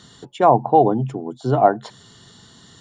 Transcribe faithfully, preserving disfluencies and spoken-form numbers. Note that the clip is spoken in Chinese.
教科文组织而成。